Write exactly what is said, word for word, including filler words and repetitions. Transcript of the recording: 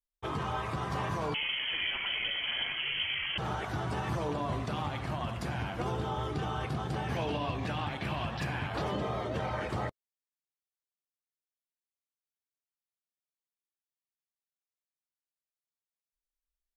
Prolonged eye contact. Prolonged eye contact. Prolonged eye contact. Prolonged eye contact.